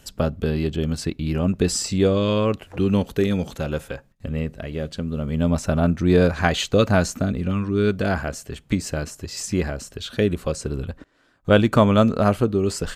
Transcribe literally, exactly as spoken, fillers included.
نسبت به یه جایی مثل ایران بسیار دو نقطه مختلفه. یعنی اگر چه میدونم اینا مثلا روی هشتاد هستن، ایران روی ده هستش، بیست هستش، سی هستش، خیلی فاصله داره. ولی کاملا حرف درسته،